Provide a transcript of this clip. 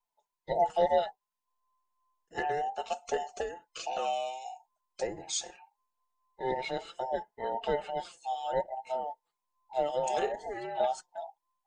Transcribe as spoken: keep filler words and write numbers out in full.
وأرى بنبتة تطلع توصل وأشوف كيف الصعب العمر